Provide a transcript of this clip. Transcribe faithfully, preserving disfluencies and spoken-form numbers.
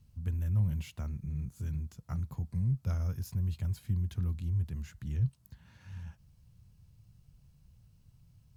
Benennung entstanden sind, angucken. Da ist nämlich ganz viel Mythologie mit im Spiel.